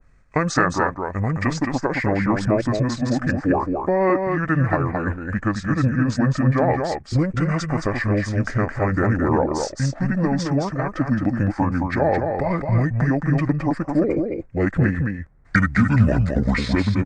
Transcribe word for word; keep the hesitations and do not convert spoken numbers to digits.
I'm Sandra, and I'm just the professional your small business was looking for. But you didn't hire me, because you didn't use LinkedIn Jobs. LinkedIn has professionals you can't find anywhere else, including those who aren't actively looking for a new job, but might be open to the perfect role, like me. In a given month, over seven